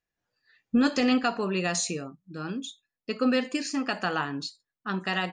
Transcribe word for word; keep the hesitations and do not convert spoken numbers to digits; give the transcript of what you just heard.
No tenen cap obligació, doncs, de convertir-se en catalans, amb caràcter